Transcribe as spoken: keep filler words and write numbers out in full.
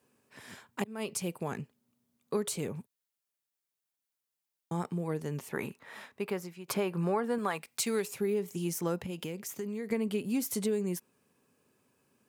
I might take one or two. Not more than three. Because if you take more than like two or three of these low pay gigs, then you're going to get used to doing these